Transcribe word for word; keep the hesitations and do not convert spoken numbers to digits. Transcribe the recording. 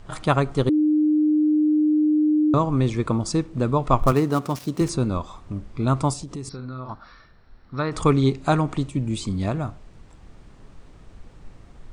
caractéristique sonore, mais je vais commencer d'abord par parler d'intensité sonore. Donc, l'intensité sonore va être liée à l'amplitude du signal.